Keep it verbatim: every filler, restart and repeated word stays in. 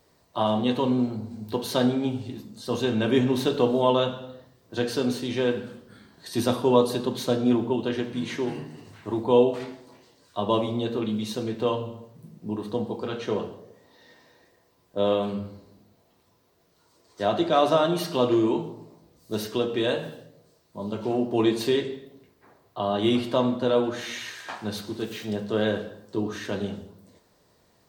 A mě to, to psaní, samozřejmě nevyhnu se tomu, ale řekl jsem si, že chci zachovat si to psaní rukou, takže píšu rukou a baví mě to, líbí se mi to, budu v tom pokračovat. Já ty kázání skladuju ve sklepě, mám takovou polici a je jich tam teda už neskutečně, to je to už ani